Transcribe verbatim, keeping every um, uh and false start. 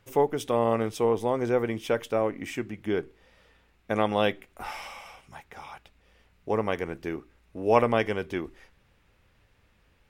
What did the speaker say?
focused on, and so as long as everything checks out, you should be good. And I'm like, oh, my God, what am I going to do? What am I going to do?